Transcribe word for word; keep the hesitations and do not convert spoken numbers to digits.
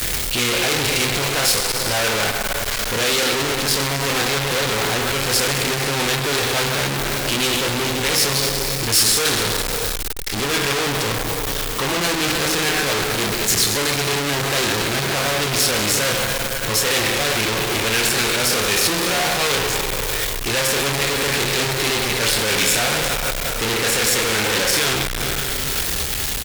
que hay distintos casos, la verdad, pero hay algunos que son más llamativos que otros. Hay profesores que en este momento les faltan quinientos mil pesos de su sueldo. Y yo me pregunto, ¿cómo una administración actual, que se supone que tiene un alcalde que no es capaz de visualizar o ser empático y ponerse en el caso de sus trabajadores y darse cuenta que estas gestiones tienen que estar supervisadas, tienen que hacerse con antelación?